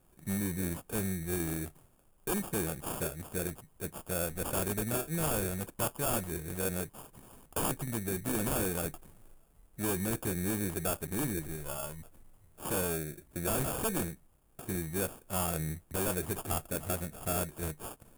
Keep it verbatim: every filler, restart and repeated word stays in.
users in the incident sense that, that uh, decided to not know and expect charges, and it's something that they do know, like, you're making movies about the movies you love, so I shouldn't do this on the other hip-hop that hasn't had its